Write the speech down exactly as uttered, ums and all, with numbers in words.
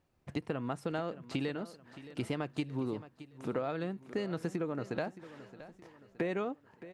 artistas de los más sonados chilenos, que se llama Kid Voodoo. Probablemente, no sé si lo conocerás, pero